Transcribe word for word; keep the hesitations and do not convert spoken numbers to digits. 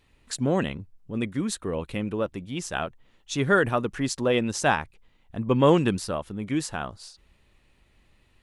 Next morning, when the goose girl came to let the geese out, she heard how the priest lay in the sack, and bemoaned himself in the goose house.